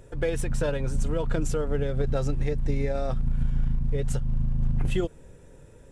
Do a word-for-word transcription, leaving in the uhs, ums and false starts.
Basic settings. It's real conservative. It doesn't hit the uh, it's fuel